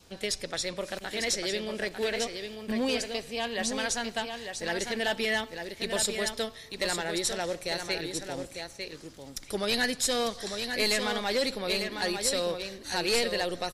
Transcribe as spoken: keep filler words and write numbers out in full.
que paseen por Cartagena y se lleven un recuerdo muy especial de la Semana Santa, de la Virgen de la Piedad y, por supuesto, de la maravillosa labor que hace el Grupo. Como bien ha dicho el hermano mayor y como bien ha dicho Javier de la agrupación